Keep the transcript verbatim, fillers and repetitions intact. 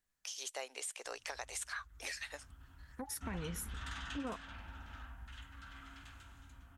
聞きたいんですけど、いかがですか？確かに今